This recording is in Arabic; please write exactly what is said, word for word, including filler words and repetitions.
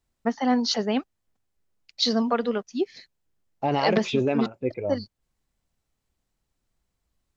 مثلا شازام. شازام برضو لطيف. انا آه، عارف بس شازام مش على نفس فكره. ال-